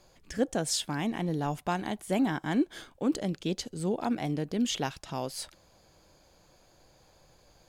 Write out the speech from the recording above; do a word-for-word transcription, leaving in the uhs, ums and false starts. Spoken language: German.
tritt das Schwein eine Laufbahn als Sänger an und entgeht so am Ende dem Schlachthaus.